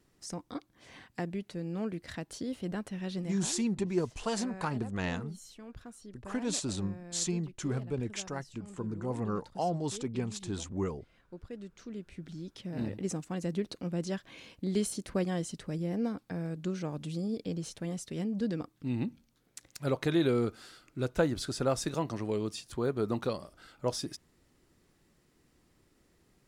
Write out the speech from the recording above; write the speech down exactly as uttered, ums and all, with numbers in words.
cent un, à but non lucratif et d'intérêt général. You seem to be a pleasant kind of man, but criticism seemed to have been extracted from the governor almost against his will. Auprès de tous les publics, euh, mmh. les enfants, les adultes, on va dire les citoyens et citoyennes euh, d'aujourd'hui et les citoyens et citoyennes de demain. Mmh. Alors, quelle est le, la taille ? Parce que ça a l'air assez grand quand je vois votre site web. Donc, alors c'est